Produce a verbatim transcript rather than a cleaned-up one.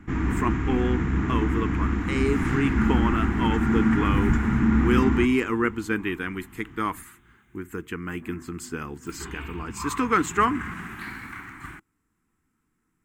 from all over the planet. Every corner of the globe will be represented, and we've kicked off with the Jamaicans themselves, the Scatterlights. They're still going strong.